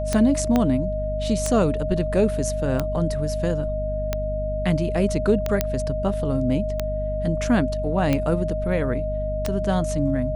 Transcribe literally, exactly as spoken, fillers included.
So next morning, she sewed a bit of gopher's fur onto his feather, and he ate a good breakfast of buffalo meat and tramped away over the prairie to the dancing ring.